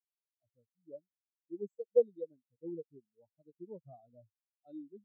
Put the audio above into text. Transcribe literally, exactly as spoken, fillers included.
أساسيا لمستقبل اليمن كدولة موحدة وفاعلة. المجلس